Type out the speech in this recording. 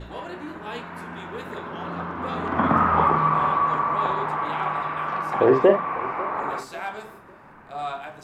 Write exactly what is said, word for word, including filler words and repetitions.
What would it be like to be with him on a boat, walking along the road, to be out on the mountainside? Thursday? On the Sabbath, uh, at the